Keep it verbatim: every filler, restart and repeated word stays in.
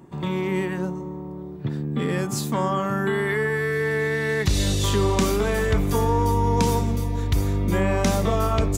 It's for real, surely full, never